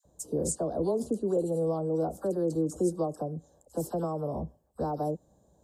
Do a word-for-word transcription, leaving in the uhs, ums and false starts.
here. So I won't keep you waiting any longer. Without further ado, please welcome the phenomenal Rabbi